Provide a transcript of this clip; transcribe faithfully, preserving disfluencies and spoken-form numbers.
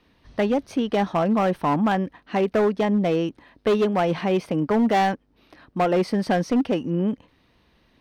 第一次嘅海外訪問係到印尼，被認為係成功嘅。莫里遜上星期五